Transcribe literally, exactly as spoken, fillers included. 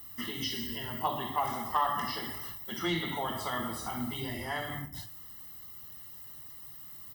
completion in a public-private partnership between the Court Service and B A M.